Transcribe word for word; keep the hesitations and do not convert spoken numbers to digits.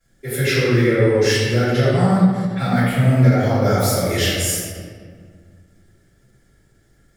فشرده رشد در جهان همکنون در حال افزایش است.